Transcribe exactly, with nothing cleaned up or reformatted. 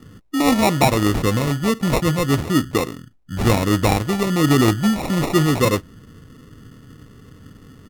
ما هم برای شما یک پیشنهاد خوب داریم. زار ضربه مدل وی سیزده هزار